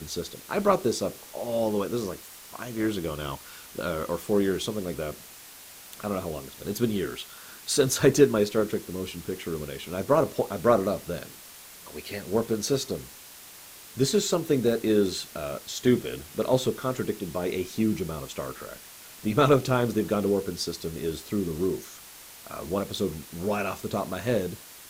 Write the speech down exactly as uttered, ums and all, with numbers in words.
system. I brought this up all the way, this is like five years ago now, uh, or four years, something like that. I don't know how long it's been. It's been years since I did my Star Trek The Motion Picture Rumination. I brought, a, I brought it up then. We can't warp in system. This is something that is uh, stupid, but also contradicted by a huge amount of Star Trek. The amount of times they've gone to warp in system is through the roof. Uh, one episode right off the top of my head